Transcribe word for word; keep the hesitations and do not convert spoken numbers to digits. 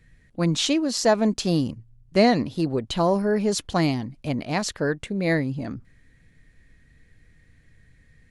When she was seventeen, then he would tell her his plan and ask her to marry him.